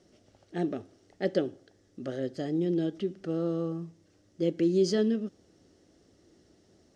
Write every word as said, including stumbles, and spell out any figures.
Ah bon, attends. Bretagne n'as-tu pas des paysannes?